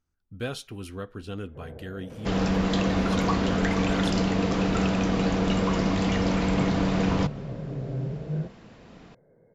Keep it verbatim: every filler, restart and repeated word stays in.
Best was represented by Gary Ebert.